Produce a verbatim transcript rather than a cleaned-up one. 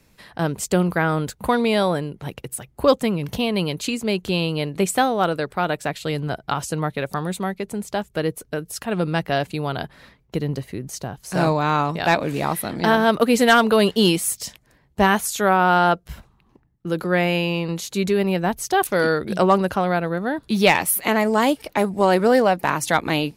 um, stone ground cornmeal, and like it's like quilting and canning and cheese making. And they sell a lot of their products actually in the Austin market at farmers markets and stuff. But it's it's kind of a mecca if you want to get into food stuff. So, oh, wow. Yeah. That would be awesome. Yeah. Um, okay, so now I'm going east. Bastrop, LaGrange. Do you do any of that stuff or along the Colorado River? Yes. And I like, I well, I really love Bastrop. My